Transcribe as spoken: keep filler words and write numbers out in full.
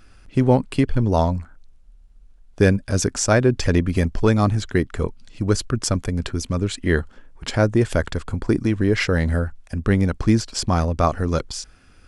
He won't keep him long." Then, as excited Teddy began pulling on his greatcoat, he whispered something into his mother's ear, which had the effect of completely reassuring her and bringing a pleased smile about her lips.